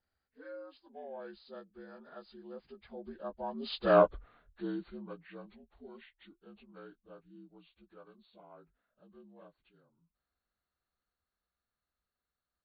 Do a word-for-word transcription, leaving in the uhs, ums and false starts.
"Here's the boy," said Ben, as he lifted Toby up on the step, gave him a gentle push to intimate that he was to get inside, and then left him.